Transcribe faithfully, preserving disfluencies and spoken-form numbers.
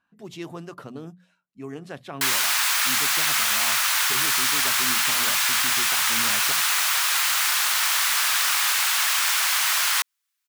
不结婚的可能有人在张罗了，你的家长啊，谁谁谁都在给你张罗，谁谁谁大姑娘要嫁。